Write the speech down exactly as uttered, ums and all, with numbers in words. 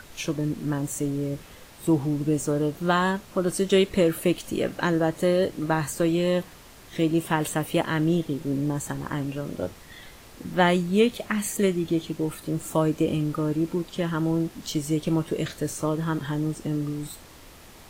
شو به منصه ظهور بذاره و خلاصه جای پرفکتیه. البته بحثای خیلی فلسفی عمیقی بود مثلا انجام داد. و یک اصل دیگه که گفتیم فایده انگاری بود که همون چیزیه که ما تو اقتصاد هم هنوز امروز